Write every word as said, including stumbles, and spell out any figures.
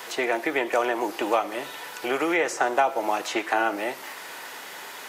အခြေခံပြုပြင်ပြောင်းလဲမှုတူရမယ်လူတို့ရဲ့စံတပေါ်မှာအခြေခံရမယ်